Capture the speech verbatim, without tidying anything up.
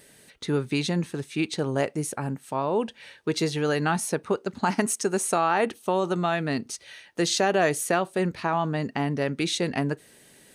to a vision for the future, let this unfold, which is really nice. So put the plans to the side for the moment. The shadow, self-empowerment and ambition, and the